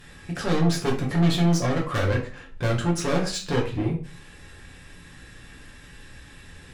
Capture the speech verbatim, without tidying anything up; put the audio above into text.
He claims that the Commission is autocratic down to its last deputy,